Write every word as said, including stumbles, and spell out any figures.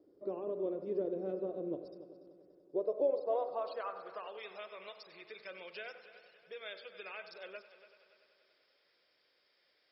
كعرض ونتيجة لهذا النقص. وتقوم الصلاة خاشعة بتعويض هذا النقص في تلك الموجات بما يسد العجز الذي